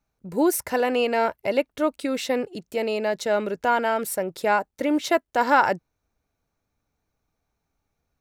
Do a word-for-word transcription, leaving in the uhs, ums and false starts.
भूस्खलनेन electrocution इत्यनेन च मृतानां संख्या त्रिंशत् तः